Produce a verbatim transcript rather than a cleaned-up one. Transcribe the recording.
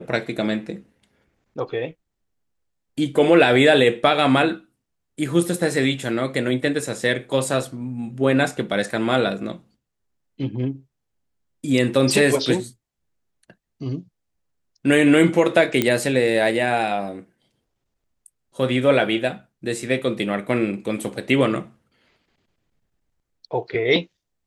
prácticamente, Ok. y cómo la vida le paga mal. Y justo está ese dicho, ¿no? Que no intentes hacer cosas buenas que parezcan malas, ¿no? Ujú. Y Sí, entonces, pues sí. pues, Ujú. no, no importa que ya se le haya jodido la vida, decide continuar con, con su objetivo, ¿no? Ok.